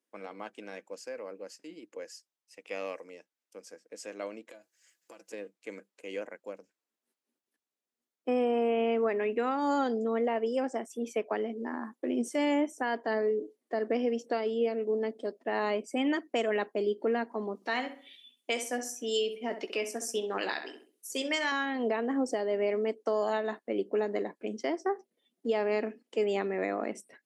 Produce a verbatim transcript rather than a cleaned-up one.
con la máquina de coser o algo así y pues se queda dormida. Entonces, esa es la única parte que, me, que yo recuerdo. Eh, bueno, yo no la vi, o sea, sí sé cuál es la princesa, tal, tal vez he visto ahí alguna que otra escena, pero la película como tal, esa sí, fíjate que esa sí no la vi. Sí me dan ganas, o sea, de verme todas las películas de las princesas y a ver qué día me veo esta.